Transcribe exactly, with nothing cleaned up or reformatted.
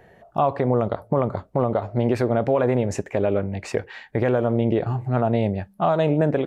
aa, okei okay,, mul on ka, mul on ka, mul on ka mingisugune pooled inimesed, kellel on, eks ju, või kellel on mingi, ah, mul on aneemia. Aa, neil, nendel